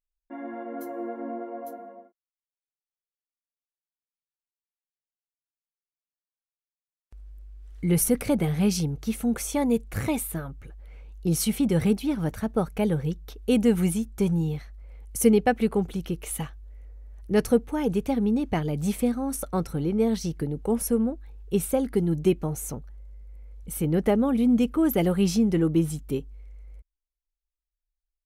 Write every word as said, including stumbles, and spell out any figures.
Le secret d'un régime qui fonctionne est très simple. Il suffit de réduire votre apport calorique et de vous y tenir. Ce n'est pas plus compliqué que ça. Notre poids est déterminé par la différence entre l'énergie que nous consommons et celle que nous dépensons. C'est notamment l'une des causes à l'origine de l'obésité.